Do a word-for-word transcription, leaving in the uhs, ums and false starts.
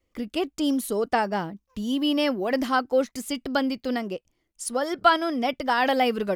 Cricket team ಸೋತಾಗ ಟಿ.ವಿ.ನೇ ಒಡದ್ಹಾಕೋಷ್ಟ್ ಸಿಟ್ಟ್ ಬಂದಿತ್ತು ನಂಗೆ. ಸ್ವಲ್ಪನೂ ನೆಟ್ಗ್ ಆಡಲ್ಲ ಇವ್ರುಗಳು.